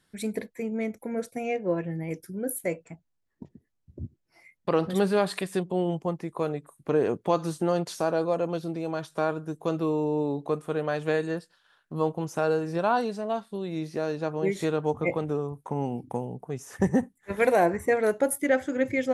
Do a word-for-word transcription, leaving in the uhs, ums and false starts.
de entretenimento como eles têm agora, né? É tudo uma seca. Pronto, mas, mas eu acho que é sempre um ponto icónico. Podes não interessar agora, mas um dia mais tarde, quando, quando forem mais velhas, vão começar a dizer, ah, eu já lá fui, e já, já vão encher a boca é, quando, com, com, com isso. É verdade, isso é verdade. Pode-se tirar fotografias lá